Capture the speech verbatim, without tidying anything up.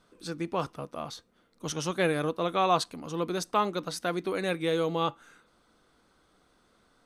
se tipahtaa taas. Koska sokeriarvot alkaa laskemaan. Sulla pitäisi tankata sitä vitu energiajuomaa